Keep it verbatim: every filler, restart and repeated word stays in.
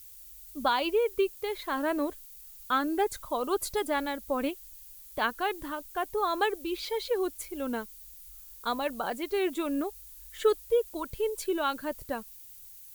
বাইরের দিকটা সারানোর আন্দাজ খরচটা জানার পরে টাকার ধাক্কা তো আমার বিশ্বাসই হচ্ছিল না! আমার বাজেটের জন্য সত্যিই কঠিন ছিল আঘাতটা।